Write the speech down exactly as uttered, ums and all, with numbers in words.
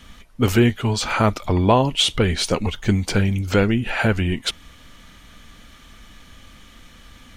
The vehicles had a large space that would contain very heavy explosives.